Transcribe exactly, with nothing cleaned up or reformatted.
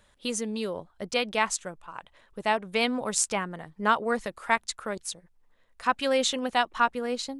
He is a mule, a dead gastropod, without vim or stamina, not worth a cracked kreutzer. Copulation without population?